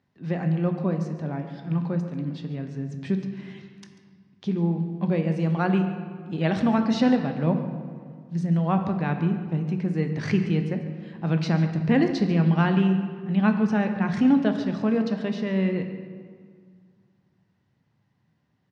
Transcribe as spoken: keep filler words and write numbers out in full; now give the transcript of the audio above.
ואני לא כועסת עלייך, אני לא כועסת על אמא שלי על זה, זה פשוט, כאילו, אוקיי, אז היא אמרה לי, יהיה לך נורא קשה לבד, לא? וזה נורא פגע בי, והייתי כזה, דחיתי את זה, אבל כשהמטפלת שלי אמרה לי, אני רק רוצה להכין אותך, שיכול להיות שאחרי ש...